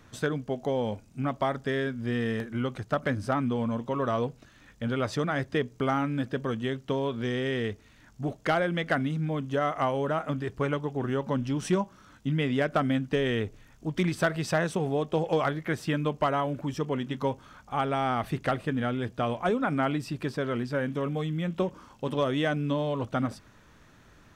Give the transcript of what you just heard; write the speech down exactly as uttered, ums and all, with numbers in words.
Ser un poco una parte de lo que está pensando Honor Colorado en relación a este plan, este proyecto de buscar el mecanismo ya ahora, después de lo que ocurrió con Yucio, inmediatamente utilizar quizás esos votos o ir creciendo para un juicio político a la fiscal general del Estado. ¿Hay un análisis que se realiza dentro del movimiento o todavía no lo están haciendo?